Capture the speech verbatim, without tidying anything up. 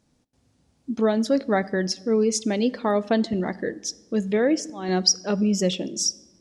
Brunswick Records released many Carl Fenton records, with various line-ups of musicians.